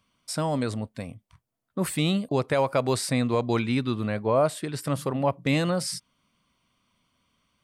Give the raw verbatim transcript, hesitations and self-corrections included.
ao mesmo tempo. No fim, o hotel acabou sendo abolido do negócio e ele se transformou apenas